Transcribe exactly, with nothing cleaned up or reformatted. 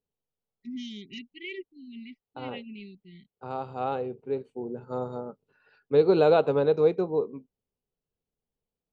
हाँ, अप्रैल फूल इसमें हाँ रंग नहीं होते हैं। हाँ हाँ, अप्रैल फूल, हाँ हाँ। मेरे को लगा था, मैंने तो वही तो वो